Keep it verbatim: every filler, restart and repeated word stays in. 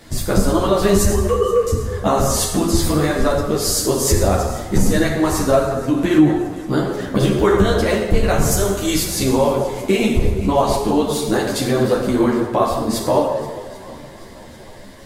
Classificação não, mas nós vencemos. As disputas foram realizadas com as outras cidades. Esse ano é com uma cidade do Peru, né? Mas o importante é a integração que isso desenvolve entre nós todos, né, que tivemos aqui hoje no Paço Municipal.